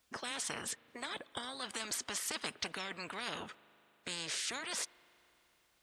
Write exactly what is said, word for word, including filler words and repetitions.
classes, not all of them specific to Garden Grove. Be sure to